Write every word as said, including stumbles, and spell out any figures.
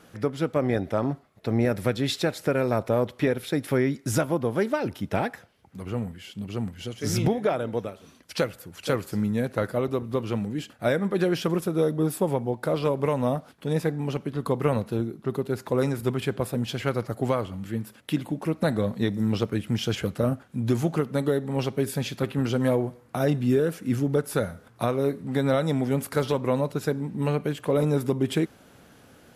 Dobrze pamiętam, to mija dwadzieścia cztery lata od pierwszej twojej zawodowej walki, tak? Dobrze mówisz, dobrze mówisz. Znaczy, z Bułgarem bodajże. W czerwcu, w czerwcu minie, tak, ale do, dobrze mówisz. A ja bym powiedział, jeszcze wrócę do jakby słowa, bo każda obrona, to nie jest jakby można powiedzieć tylko obrona, to, tylko to jest kolejne zdobycie pasa mistrza świata, tak uważam, więc kilkukrotnego jakby można powiedzieć mistrza świata, dwukrotnego jakby można powiedzieć w sensie takim, że miał I B F i W B C, ale generalnie mówiąc każda obrona to jest jakby można powiedzieć kolejne zdobycie.